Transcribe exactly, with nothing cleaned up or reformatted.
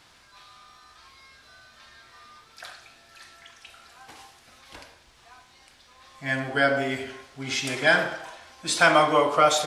And we'll grab the Weishi again. This time I'll go across the